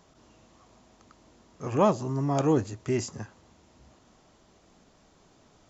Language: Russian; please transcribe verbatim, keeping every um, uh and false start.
роза на морозе песня